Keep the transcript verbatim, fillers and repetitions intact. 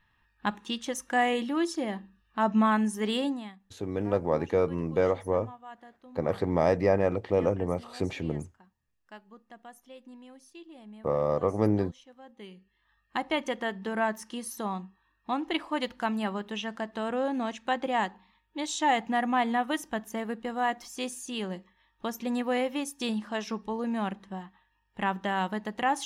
Оптическая иллюзия? обман зрения. اخصم منك بعد كده امبارح بقى كان اخر ميعاد، يعني قال لك لا الاهلي ما هتخصمش منه. فرغم ان опять этот дурацкий сон. Он приходит ко мне вот уже которую ночь подряд, мешает нормально выспаться и выпивает все силы. После него я весь день хожу полумертвая. Правда, в этот раз